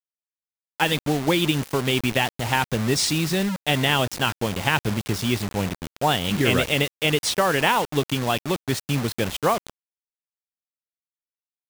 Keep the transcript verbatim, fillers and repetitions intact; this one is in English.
I think we're waiting for maybe that to happen this season, and now it's not going to happen because he isn't going to be playing. You're and, right. it, and, it, and it started out looking like, look, this team was going to struggle.